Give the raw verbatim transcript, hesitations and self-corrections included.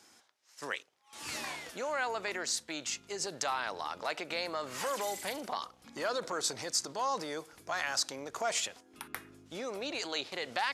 Three. Your elevator speech is a dialogue, like a game of verbal ping pong. The other person hits the ball to you by asking the question. You immediately hit it back